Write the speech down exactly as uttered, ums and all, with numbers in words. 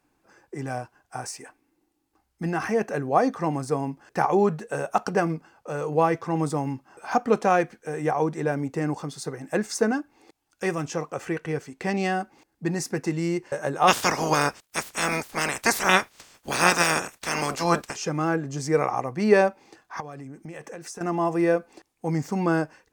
إلى آسيا. من ناحية الواي كروموزوم تعود أقدم واي كروموزوم هابلوتايب يعود إلى مئتين وخمسة وسبعين ألف سنة، أيضا شرق أفريقيا في كينيا. بالنسبة لي الآخر هو إف إم ثمانية تسعة، وهذا كان موجود شمال الجزيرة العربية حوالي مئة ألف سنة ماضية، ومن ثم